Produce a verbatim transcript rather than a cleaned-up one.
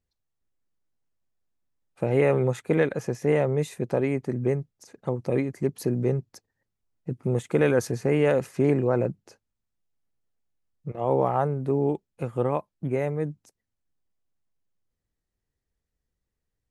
فهي المشكلة الأساسية مش في طريقة البنت أو طريقة لبس البنت، المشكلة الأساسية في الولد، إن هو عنده إغراء جامد.